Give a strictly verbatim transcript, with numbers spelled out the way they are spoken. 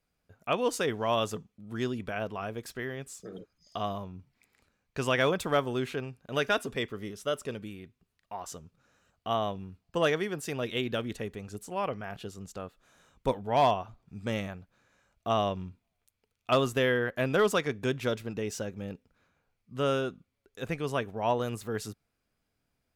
I will say Raw is a really bad live experience. Um, because like I went to Revolution and like that's a pay per view, so that's gonna be awesome. Um, but like I've even seen like A E W tapings. It's a lot of matches and stuff. But Raw, man, um, I was there and there was like a good Judgment Day segment. The I think it was like Rollins versus